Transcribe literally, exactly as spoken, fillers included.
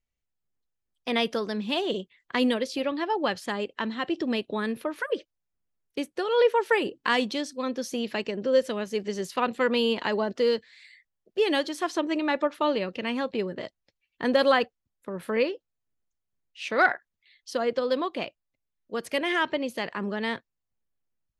And I told them, hey, I noticed you don't have a website. I'm happy to make one for free. It's totally for free. I just want to see if I can do this. I want to see if this is fun for me. I want to, you know, just have something in my portfolio. Can I help you with it? And they're like, for free? Sure. So I told them, okay, what's going to happen is that I'm going to